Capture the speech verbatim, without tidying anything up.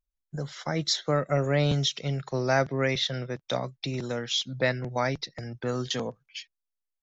The fights were arranged in collaboration with dog dealers Ben White and Bill George.